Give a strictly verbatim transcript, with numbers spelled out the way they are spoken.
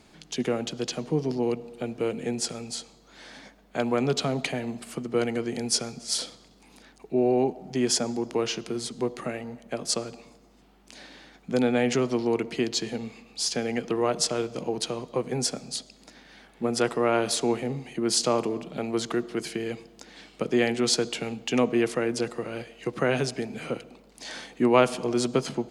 to go into the temple of the Lord and burn incense. And when the time came for the burning of the incense, all the assembled worshippers were praying outside. Then an angel of the Lord appeared to him, standing at the right side of the altar of incense. When Zechariah saw him, he was startled and was gripped with fear. But the angel said to him, "Do not be afraid, Zechariah. Your prayer has been heard. Your wife Elizabeth will